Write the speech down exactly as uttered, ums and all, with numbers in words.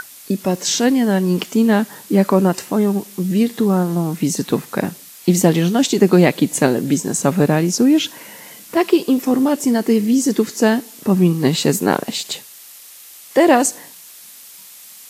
i patrzenie na LinkedIna jako na Twoją wirtualną wizytówkę. I w zależności tego, jaki cel biznesowy realizujesz, takie informacje na tej wizytówce powinny się znaleźć. Teraz